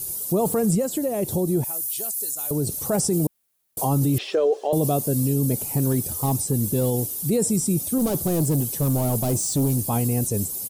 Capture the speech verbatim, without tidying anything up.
Well, friends, yesterday I told you how just as I was pressing on the show all about the new McHenry Thompson bill, the S E C threw my plans into turmoil by suing Binance and